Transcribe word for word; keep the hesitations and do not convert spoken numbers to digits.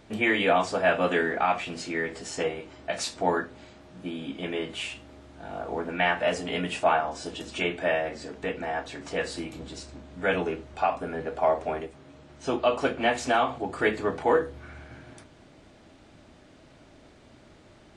Here you also have other options here to say export the image uh, or the map as an image file, such as JPEGs or bitmaps or TIFFs, so you can just readily pop them into PowerPoint. So I'll click Next now. We'll create the report.